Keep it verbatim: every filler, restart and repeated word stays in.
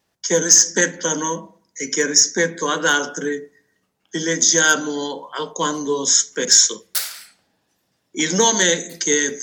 che rispettano e che rispetto ad altri li leggiamo alquanto spesso. Il nome che